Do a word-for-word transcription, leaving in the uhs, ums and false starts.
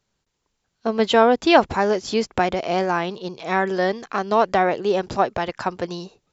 a majority of pilots used by the airline in Ireland are not directly employed by the company